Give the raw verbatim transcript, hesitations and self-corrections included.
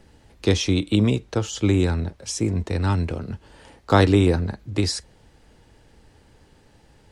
ke ŝi imitos lian sintenadon kaj lian dis